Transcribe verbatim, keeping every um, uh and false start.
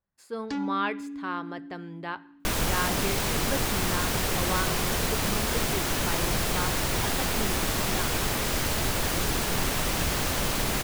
ꯑꯃꯁꯨꯡ ꯃꯥꯔꯆ ꯊꯥ ꯃꯇꯝꯗ ꯂꯥꯟꯖꯦꯟꯅꯕꯁꯤꯡꯅ ꯑꯋꯥꯡ ꯅꯣꯡꯆꯨꯞꯂꯣꯝꯗꯒꯤ ꯄꯥꯏꯔꯛꯄ ꯑꯀꯛꯅꯕ ꯈꯣꯡꯅ